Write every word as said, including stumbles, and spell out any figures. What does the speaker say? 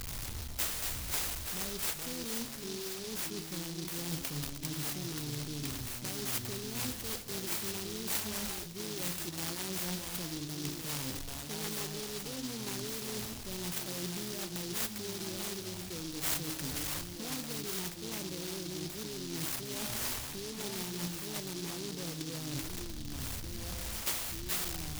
Baiskeli nyeusi kwa rangi yake alisema mwalimu. Baiskeli yake ilisimamishwa juu ya kibaraza cha nyumbani kwao. Kuna magurudumu mawili yanasaidia baiskeli yangu kuendesheka. Moja linakuwa mbele, lingine linakuwa nyuma na anakuwa na maumbo ya duara.